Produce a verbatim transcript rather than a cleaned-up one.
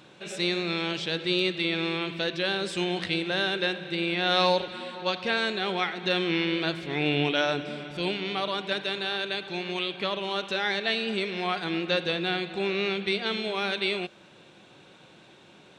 شديد فجاسوا خلال الديار وكان وعدا مفعولا ثم رددنا لكم الكرة عليهم وأمددناكم بأموال